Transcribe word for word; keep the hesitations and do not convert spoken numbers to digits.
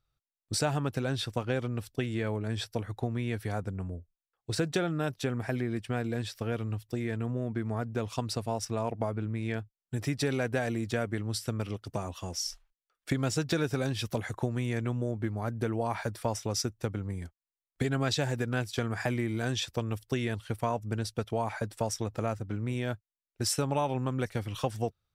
وساهمت الأنشطة غير النفطية والأنشطة الحكومية في هذا النمو. وسجل الناتج المحلي الإجمالي للأنشطة غير النفطية نمو بمعدل خمسة فاصلة أربعة بالمئة نتيجة للأداء الإيجابي المستمر للقطاع الخاص، فيما سجلت الأنشطة الحكومية نمو بمعدل واحد فاصلة ستة بالمئة، بينما شهد الناتج المحلي للأنشطة النفطية انخفاض بنسبة واحد فاصلة ثلاثة بالمئة لاستمرار المملكة في الخفض